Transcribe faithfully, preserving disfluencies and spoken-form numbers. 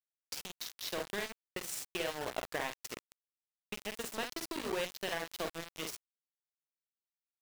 teach children the skill of gratitude. Because as much as we wish that our children just